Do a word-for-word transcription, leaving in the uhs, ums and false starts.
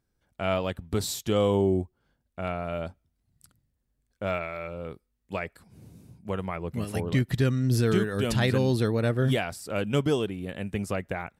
uh, like bestow, uh, uh, like what am I looking what, for? Like dukedoms or, dukedoms or titles and, or whatever. Yes, uh, nobility and, and things like that.